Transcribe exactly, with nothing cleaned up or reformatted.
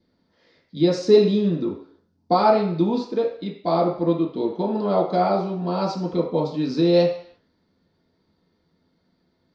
Ia ser lindo para a indústria e para o produtor. Como não é o caso, o máximo que eu posso dizer é